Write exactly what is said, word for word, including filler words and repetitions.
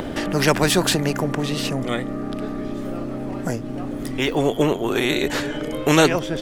Donc j'ai l'impression que c'est mes compositions. Ouais. Oui. Et on, on, et on a...